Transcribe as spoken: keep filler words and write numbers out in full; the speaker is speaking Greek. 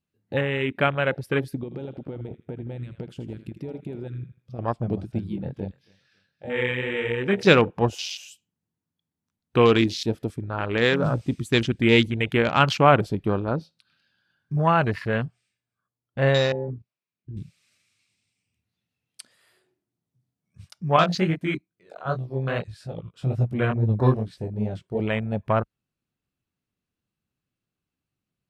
Ε, η κάμερα επιστρέφει στην κοπέλα που περιμένει απ' έξω για αρκετή ώρα και δεν θα μάθουμε ποτέ τι γίνεται. Ε, δεν ξέρω πώς το ορίζεις αυτό το φινάλε, τι πιστεύεις ότι έγινε και αν σου άρεσε κιόλας. Μου άρεσε. Ε, μου άρεσε γιατί, αν το δούμε σε όλα αυτά που λέγαμε για τον κόσμο της ταινίας, πολλά είναι πάρα